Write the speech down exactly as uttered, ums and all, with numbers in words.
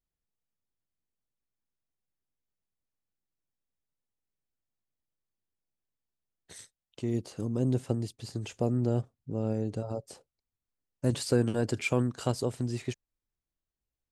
Geht. Am Ende fand ich es ein bisschen spannender, weil da hat Manchester United schon krass offensiv gespielt.